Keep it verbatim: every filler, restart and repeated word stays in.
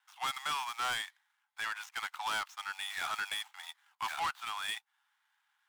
So in the middle of the night, they were just going to collapse underneath, yeah. underneath me. But yeah. fortunately,